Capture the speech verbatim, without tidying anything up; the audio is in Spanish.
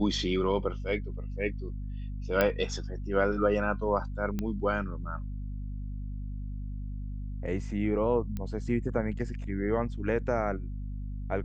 Uy, sí, bro, perfecto, perfecto. Ese, va- ese festival del vallenato va a estar muy bueno, hermano. Ey, sí, bro, no sé si viste también que se escribió Iván Zuleta al, al